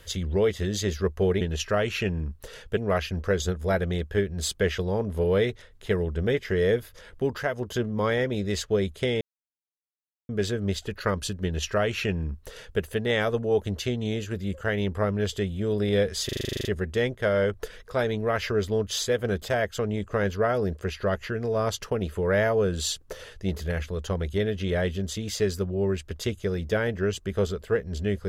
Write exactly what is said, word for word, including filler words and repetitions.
Reuters is reporting administration, but Russian President Vladimir Putin's special envoy, Kirill Dmitriev, will travel to Miami this weekend. Members of Mister Trump's administration. But for now, the war continues with Ukrainian Prime Minister Yulia Sviridenko claiming Russia has launched seven attacks on Ukraine's rail infrastructure in the last twenty-four hours. The International Atomic Energy Agency says the war is particularly dangerous because it threatens nuclear